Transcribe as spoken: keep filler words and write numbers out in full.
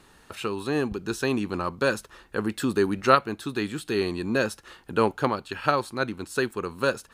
shows in, but this ain't even our best. Every Tuesday we drop in, Tuesdays you stay in your nest and don't come out your house, not even safe with a vest.